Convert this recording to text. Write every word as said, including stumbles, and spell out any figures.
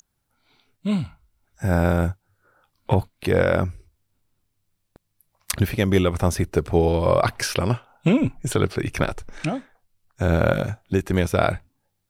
Mm. Eh, och eh, nu fick jag en bild av att han sitter på axlarna mm. istället för i knät. Ja. Eh, lite mer så här